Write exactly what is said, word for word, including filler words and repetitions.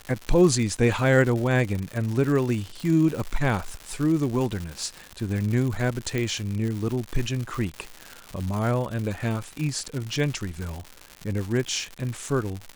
At Posies they hired a wagon and literally hewed a path through the wilderness to their new habitation near Little Pigeon Creek, a mile and a half east of Gentryville, in a rich and fertile